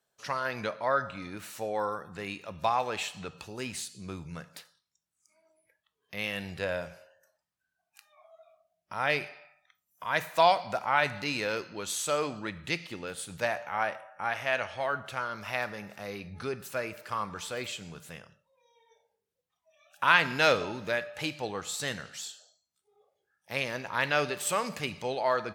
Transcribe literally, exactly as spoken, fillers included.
trying to argue for the abolish the police movement. And uh, I I thought the idea was so ridiculous that I, I had a hard time having a good faith conversation with them. I know that people are sinners. And I know that some people are the